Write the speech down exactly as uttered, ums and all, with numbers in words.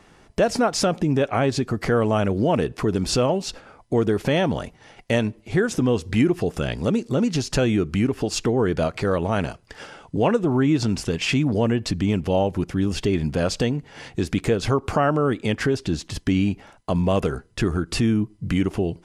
That's not something that Isaac or Carolina wanted for themselves or their family. And here's the most beautiful thing. Let me let me just tell you a beautiful story about Carolina. One of the reasons that she wanted to be involved with real estate investing is because her primary interest is to be a mother to her two beautiful